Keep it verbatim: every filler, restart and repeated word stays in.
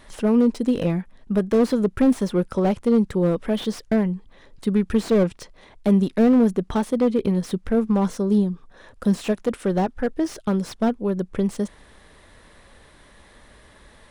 thrown into the air, but those of the princess were collected into a precious urn to be preserved, and the urn was deposited in a superb mausoleum, constructed for that purpose on the spot where the princess